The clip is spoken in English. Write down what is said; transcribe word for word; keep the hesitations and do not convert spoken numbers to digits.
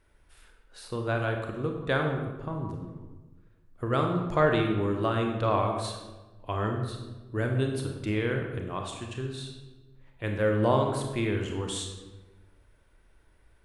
so that I could look down upon them. Around the party were lying dogs, arms, remnants of deer and ostriches, and their long spears were